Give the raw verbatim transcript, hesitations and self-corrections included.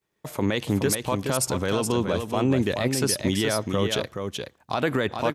for making this podcast available by funding the Access Media project. Other great podcasts